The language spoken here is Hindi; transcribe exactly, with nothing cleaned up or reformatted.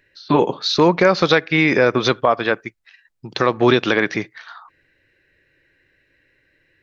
सो सो क्या सोचा कि अ, तुझसे बात हो जाती। थोड़ा बोरियत लग रही थी।